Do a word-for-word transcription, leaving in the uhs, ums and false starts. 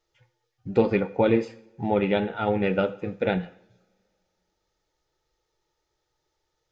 dos de los cuales morirán a una edad temprana.